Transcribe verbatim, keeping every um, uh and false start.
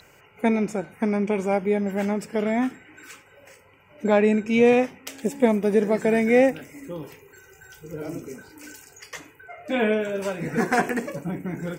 Financer financer साहब भी हमें फाइनेंस कर रहे हैं, गाड़ी इनकी है, इस पे हम तजुर्बा करेंगे।